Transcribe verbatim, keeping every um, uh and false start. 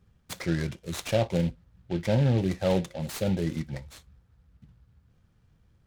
period as chaplain were generally held on Sunday evenings.